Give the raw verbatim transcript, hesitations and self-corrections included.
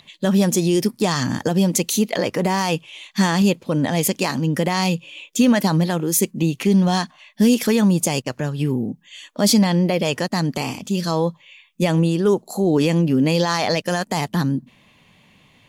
เราพยายามจะยื้อทุกอย่างเราพยายามจะคิดอะไรก็ได้หาเหตุผลอะไรสักอย่างนึงก็ได้ที่มาทำให้เรารู้สึกดีขึ้นว่าเฮ้ยเขายังมีใจกับเราอยู่เพราะฉะนั้นใดๆก็ตามแต่ที่เขายังมีรูปคู่ยังอยู่ในไลน์อะไรก็แล้วแต่ตาม